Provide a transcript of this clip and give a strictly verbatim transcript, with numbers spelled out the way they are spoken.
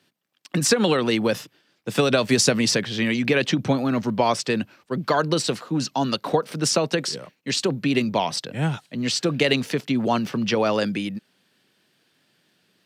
And similarly with the Philadelphia seventy-sixers, you know, you get a two-point win over Boston, regardless of who's on the court for the Celtics, yeah. you're still beating Boston. Yeah. And you're still getting fifty-one from Joel Embiid.